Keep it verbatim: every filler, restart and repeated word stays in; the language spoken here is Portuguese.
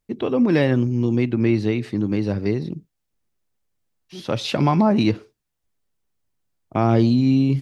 E toda mulher, né, no no meio do mês aí, fim do mês às vezes, só se chamar Maria. Aí